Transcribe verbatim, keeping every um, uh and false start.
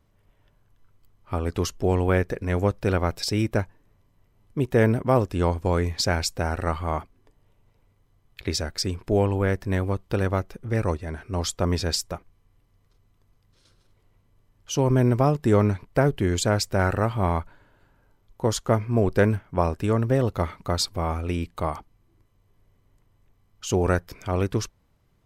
Hallituspuolueet neuvottelevat siitä, miten valtio voi säästää rahaa. Lisäksi puolueet neuvottelevat verojen nostamisesta. Suomen valtion täytyy säästää rahaa, koska muuten valtion velka kasvaa liikaa. Suuret hallitus